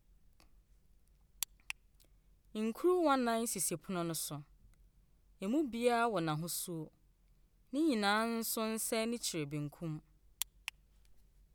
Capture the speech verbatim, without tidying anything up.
Nkuruwa nan sisi pono no so. Emu biara wɔ n'ahosuo. Ne nyinaa nso nsa ani kyerɛ benkum.